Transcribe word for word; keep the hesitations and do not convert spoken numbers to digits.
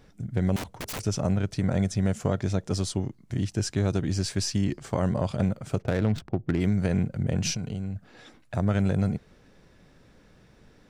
Wenn man noch kurz auf das andere Thema eingeht, Sie haben ja vorher gesagt, also so wie ich das gehört habe, ist es für Sie vor allem auch ein Verteilungsproblem, wenn Menschen in ärmeren Ländern